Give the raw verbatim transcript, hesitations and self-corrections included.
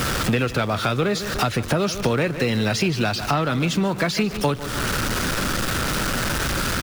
de los trabajadores afectados por ERTE en las islas. Ahora mismo casi